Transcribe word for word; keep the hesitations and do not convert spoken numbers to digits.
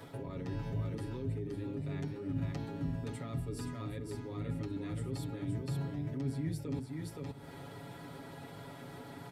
Water, water was located in the back room. The trough was supplied with water from the natural spring and was used to, was used to